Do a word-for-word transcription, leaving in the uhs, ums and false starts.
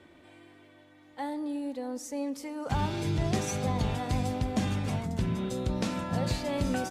And you don't seem to understand.